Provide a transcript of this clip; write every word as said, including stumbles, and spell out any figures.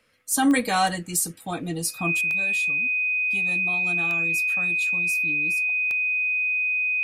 Some regarded this appointment as controversial, given Molinari's pro-choice views.